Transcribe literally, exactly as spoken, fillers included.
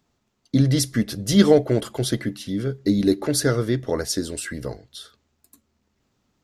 Il dispute dix rencontres consécutives et il est conservé pour la saison suivante.